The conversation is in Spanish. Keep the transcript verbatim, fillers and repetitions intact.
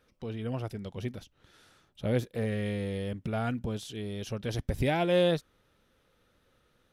pues iremos haciendo cositas, ¿sabes? Eh, en plan, pues eh, sorteos especiales,